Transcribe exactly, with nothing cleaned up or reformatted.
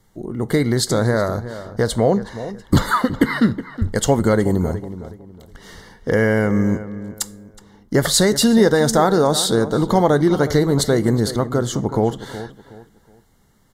lokallister her, her til morgen. Jeg tror, vi gør det igen i morgen. Øhm, jeg sagde tidligere, da jeg startede også, der nu kommer der et lille reklameindslag igen, jeg skal nok gøre det super kort.